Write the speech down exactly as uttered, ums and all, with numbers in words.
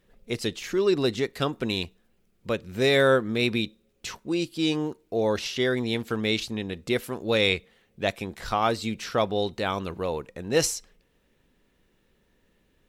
It's a truly legit company, but they're maybe tweaking or sharing the information in a different way that can cause you trouble down the road. And this,